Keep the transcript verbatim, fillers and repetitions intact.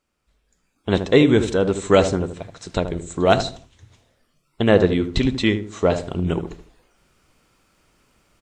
En het A with the fresnel effect. So type in fres and add the utility fresnel node.